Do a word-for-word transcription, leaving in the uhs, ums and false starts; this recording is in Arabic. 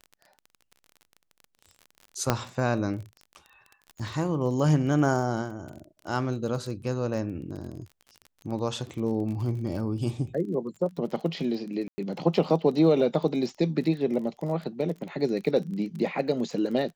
صح فعلا. احاول والله ان انا اعمل دراسة جدوى، لان الموضوع شكله مهم قوي. ايوه بالظبط، ما تاخدش ال- ال- ما تاخدش الخطوه دي ولا تاخد الستيب دي غير لما تكون واخد بالك من حاجه زي كده. دي دي حاجه مسلمات.